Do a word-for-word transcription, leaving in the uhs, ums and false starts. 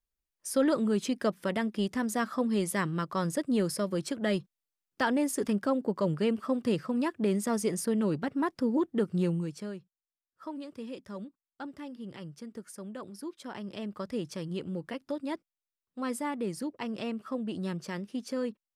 Số lượng người truy cập và đăng ký tham gia không hề giảm mà còn rất nhiều so với trước đây. Tạo nên sự thành công của cổng game không thể không nhắc đến giao diện sôi nổi bắt mắt thu hút được nhiều người chơi. Không những thế, hệ thống, âm thanh, hình ảnh chân thực sống động giúp cho anh em có thể trải nghiệm một cách tốt nhất. Ngoài ra, để giúp anh em không bị nhàm chán khi chơi,